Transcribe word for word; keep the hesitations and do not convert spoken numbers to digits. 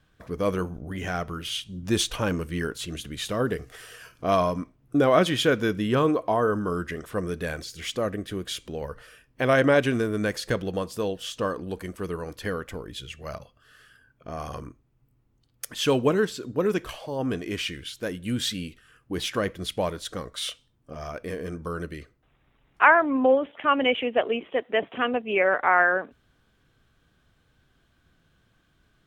with other rehabbers this time of year, it seems to be starting. Um, now, as you said, the, the young are emerging from the dens. They're starting to explore. And I imagine in the next couple of months, they'll start looking for their own territories as well. Um, so what are what are the common issues that you see with striped and spotted skunks uh, in, in Burnaby? Our most common issues, at least at this time of year, are